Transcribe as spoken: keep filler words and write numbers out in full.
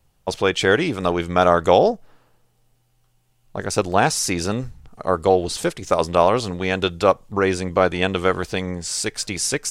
Play charity, even though we've met our goal. Like I said, last season, our goal was fifty thousand dollars, and we ended up raising, by the end of everything, sixty-six